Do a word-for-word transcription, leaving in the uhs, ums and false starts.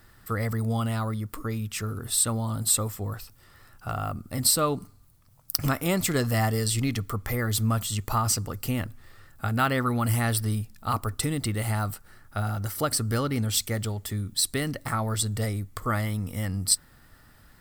for every one hour you preach, or so on and so forth. Um, and so my answer to that is you need to prepare as much as you possibly can. Uh, not everyone has the opportunity to have uh, the flexibility in their schedule to spend hours a day praying and